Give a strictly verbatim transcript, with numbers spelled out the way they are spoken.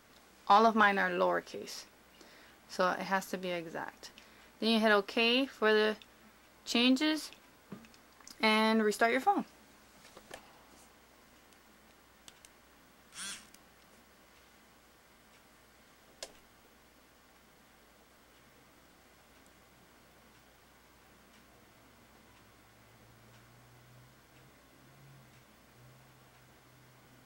All of mine are lowercase, so it has to be exact. Then you hit OK for the changes and restart your phone.